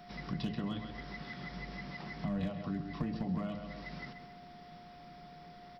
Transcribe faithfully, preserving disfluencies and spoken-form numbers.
particularly. I already have pretty, pretty full breath.